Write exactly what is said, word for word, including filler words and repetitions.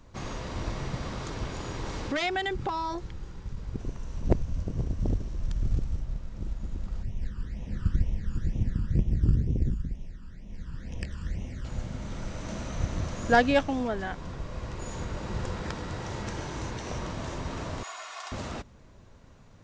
Raymond and Paul. Lagi akong wala.